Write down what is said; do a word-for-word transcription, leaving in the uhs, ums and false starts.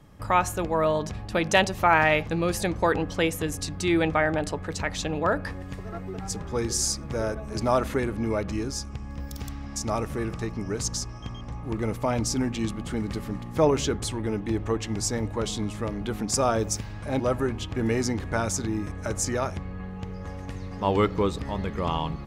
across the world to identify the most important places to do environmental protection work. It's a place that is not afraid of new ideas. It's not afraid of taking risks. We're going to find synergies between the different fellowships. We're going to be approaching the same questions from different sides and leverage the amazing capacity at C I. My work was on the ground.